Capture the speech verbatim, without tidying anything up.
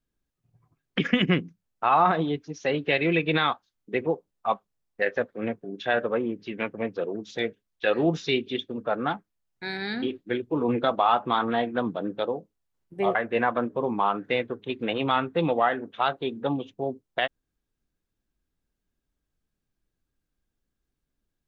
हाँ, ये चीज सही कह रही हो, लेकिन हाँ देखो, अब जैसे अब तुमने पूछा है तो भाई ये चीज मैं तुम्हें जरूर से जरूर से ये चीज तुम करना हम्म। कि बिल्कुल उनका बात मानना एकदम बंद करो। बिल मोबाइल देना बंद करो, मानते हैं तो ठीक, नहीं मानते मोबाइल उठा के एकदम उसको